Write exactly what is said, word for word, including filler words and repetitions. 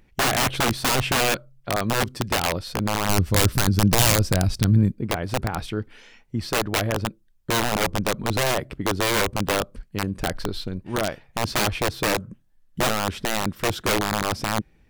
Yeah, actually, Sasha uh, moved to Dallas, and one of our friends in Dallas asked him, and the guy's a pastor, he said, why hasn't Irwin opened up Mosaic? Because they opened up in Texas. And, right. and Sasha said, you don't understand, Frisco and Los Angeles